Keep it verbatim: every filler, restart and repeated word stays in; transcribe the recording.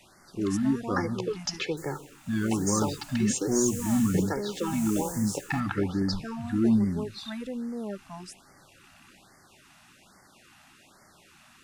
I put the trigger on salt pieces, the texturing ones, and